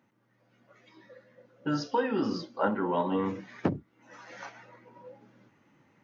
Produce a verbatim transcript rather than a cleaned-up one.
The display was underwhelming.